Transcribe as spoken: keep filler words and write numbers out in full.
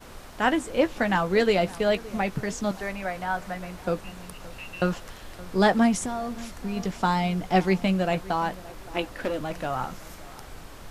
that is it for now, really. I feel like my personal journey right now is my main focus of let myself redefine everything that I thought I couldn't let go of.